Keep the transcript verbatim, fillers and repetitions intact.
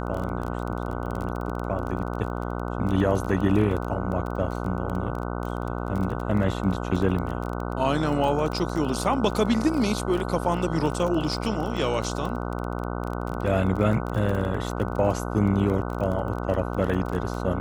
falan demiştim sana. Unuttuk kaldı gitti. Şimdi yaz da geliyor ya, tam vakti aslında onu hem de hemen şimdi çözelim ya. Aynen vallahi çok iyi olur. Sen bakabildin mi hiç, böyle kafanda bir rota oluştu mu yavaştan? Yani ben e, işte Boston, New York falan o taraflara gideriz, sonra